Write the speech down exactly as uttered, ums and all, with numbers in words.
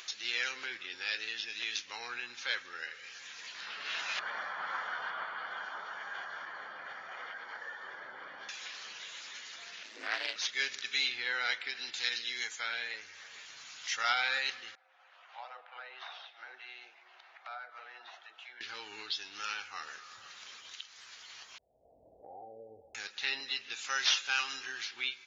D L Moody, and that is that he was born in February. It's good to be here. I couldn't tell you if I tried. What a place Moody Bible Institute holds in my heart. I attended the first Founders Week